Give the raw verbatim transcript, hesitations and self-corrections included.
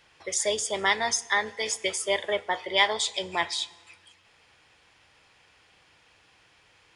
de seis semanas antes de ser repatriados en marzo.